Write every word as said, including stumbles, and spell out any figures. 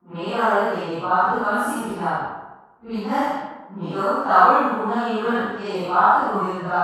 மேலாளர் என்னை பார்த்து பரிசீலித்தார். பின்னர் மிகவும் தவழ் புன்னகையுடன் என்னை பார்த்து கொண்டிருந்தார்.